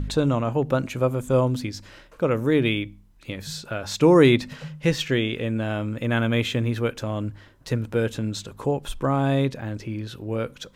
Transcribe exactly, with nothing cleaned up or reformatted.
on a whole bunch of other films. He's got a really you know, uh, storied history in um, in animation. He's worked on Tim Burton's The Corpse Bride, and he's worked